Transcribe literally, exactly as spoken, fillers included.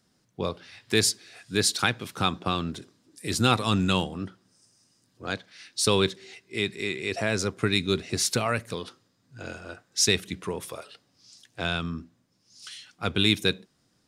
Well, this this type of compound is not unknown, right? So it it it has a pretty good historical uh, safety profile. Um, I believe that